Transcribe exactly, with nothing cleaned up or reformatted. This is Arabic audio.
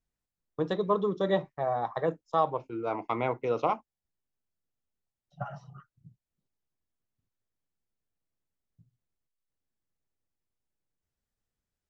وانت اكيد برضو بتواجه آه، حاجات صعبه في المحاماه وكده، صح؟